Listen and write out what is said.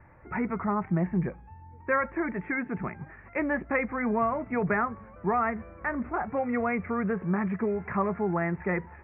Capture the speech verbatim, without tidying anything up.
Papercraft Messenger. There are two to choose between. In this papery world, you'll bounce, ride, and platform your way through this magical, colourful landscape